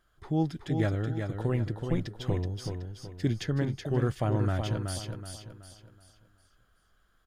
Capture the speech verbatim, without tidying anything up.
pooled together according to point totals to determine quarter-final matchups.